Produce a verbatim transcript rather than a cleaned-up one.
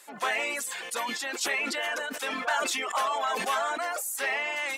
ways. Don't you change anything about you, oh, I wanna say.